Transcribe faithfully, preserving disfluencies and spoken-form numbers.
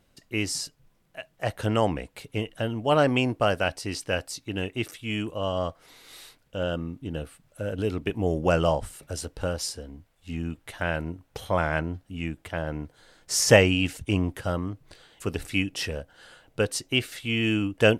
is economic. And what I mean by that is that, you know, if you are, um, you know, a little bit more well off as a person, you can plan, you can save income for the future. But if you don't